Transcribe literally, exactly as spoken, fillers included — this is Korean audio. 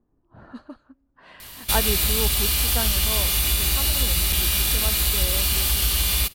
아니 그 고추장에서 그 사 먹는 음식이 그렇게 맛있대.